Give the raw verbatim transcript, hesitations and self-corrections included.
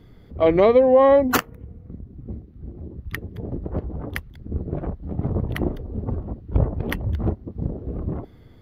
Another one.